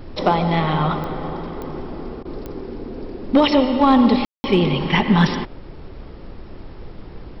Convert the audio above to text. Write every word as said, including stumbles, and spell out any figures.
by now. What a wonderful feeling that must be.